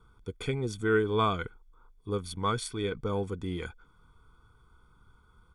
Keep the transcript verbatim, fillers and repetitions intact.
The king is very low, lives mostly at Belvedere.